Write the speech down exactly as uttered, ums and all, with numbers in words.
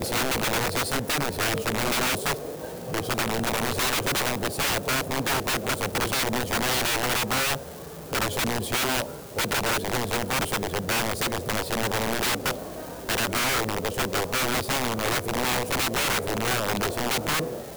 Se van a sentar y se van a sumar negocios, y eso también nos vamos a hacer nosotros, aunque sea todos juntos y tal cosa. Por eso he mencionado la Unión Europea, por eso menciono otras organizaciones en curso que se pueden hacer, que están haciendo con el Europa, para que en el caso de que después de diez años no haya firmado un solo acuerdo, firmado el de Singapur,